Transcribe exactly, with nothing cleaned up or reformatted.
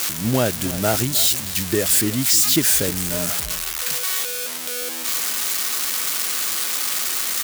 Moi de Marie, d'Hubert Félix Thieffen.